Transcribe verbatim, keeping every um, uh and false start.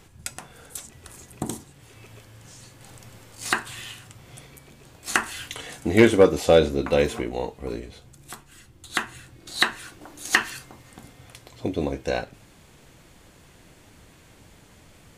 And here's about the size of the dice we want for these. Something like that.